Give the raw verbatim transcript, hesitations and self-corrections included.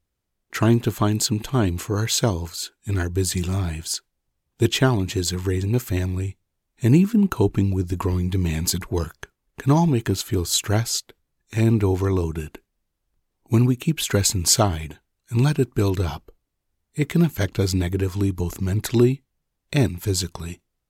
trying to find some time for ourselves in our busy lives, the challenges of raising a family, and even coping with the growing demands at work can all make us feel stressed and overloaded. When we keep stress inside and let it build up, it can affect us negatively both mentally and physically.